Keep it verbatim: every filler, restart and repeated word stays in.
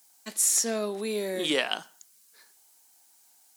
That's so weird. Yeah.